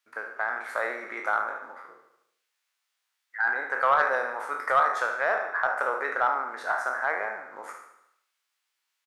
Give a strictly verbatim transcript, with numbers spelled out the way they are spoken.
انت بتتعامل في اي بيت عمل المفروض، يعني انت كواحد المفروض كواحد شغال حتى لو بيئة العمل مش احسن حاجة المفروض